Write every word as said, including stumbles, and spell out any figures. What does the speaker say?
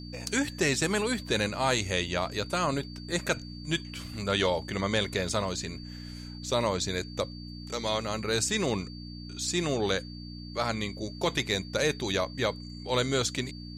Yhteisiä, meillä on yhteinen aihe ja, ja tää on nyt, ehkä nyt, no joo, kyllä mä melkein sanoisin, sanoisin, että tämä on, Andre, sinun, sinulle vähän niin kuin kotikenttäetu ja, ja olen myöskin